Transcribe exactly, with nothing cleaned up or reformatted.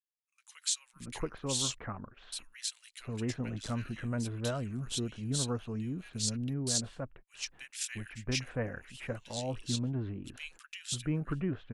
The quicksilver of commerce, so recently come to tremendous value through its universal use in the new antiseptics, which bid fair to check all human disease, is being produced